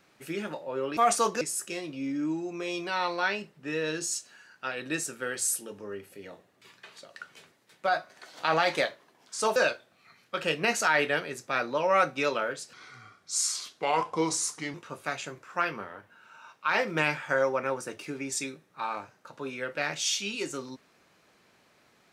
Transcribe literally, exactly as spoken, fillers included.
If you have oily parcel good skin, you may not like this. Uh, it is a very slippery feel. So, but I like it. So good. Okay, next item is by Laura Gehlers. Sparkle Skin Perfection Primer. I met her when I was at Q V C uh, a couple years back. She is a